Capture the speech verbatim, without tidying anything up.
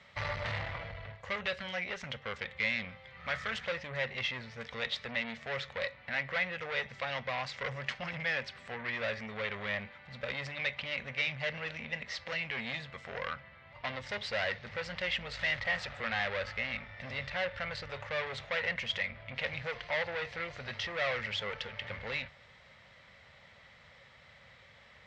Crow definitely isn't a perfect game. My first playthrough had issues with a glitch that made me force quit, and I grinded away at the final boss for over twenty minutes before realizing the way to win was about using a mechanic the game hadn't really even explained or used before. On the flip side, the presentation was fantastic for an iOS game, and the entire premise of the Crow was quite interesting, and kept me hooked all the way through for the two hours or so it took to complete.